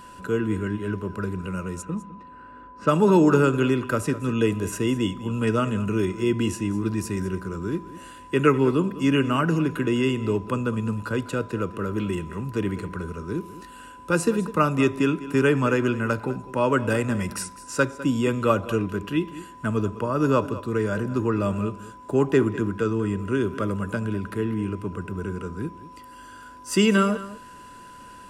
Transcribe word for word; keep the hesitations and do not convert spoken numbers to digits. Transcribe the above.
கேள்விகள் எழுப்பப்படுகின்றன. ரைசல், சமூக ஊடகங்களில் கசித்துள்ள இந்த செய்தி உண்மைதான் என்று ஏபிசி உறுதி செய்திருக்கிறது. என்ற போதும் இரு நாடுகளுக்கிடையே இந்த ஒப்பந்தம் இன்னும் கைச்சாத்திடப்படவில்லை என்றும் தெரிவிக்கப்படுகிறது. பசிபிக் பிராந்தியத்தில் திரைமறைவில் நடக்கும் பவர் டைனமிக்ஸ், சக்தி இயங்காற்றல் பற்றி நமது பாதுகாப்புத்துறை அறிந்து கொள்ளாமல் கோட்டை விட்டு விட்டதோ என்று பல மட்டங்களில் கேள்வி எழுப்பப்பட்டு வருகிறது. சீனா